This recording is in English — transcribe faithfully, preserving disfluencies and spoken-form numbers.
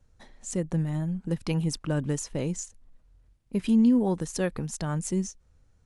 said the man, lifting his bloodless face. "If you knew all the circumstances,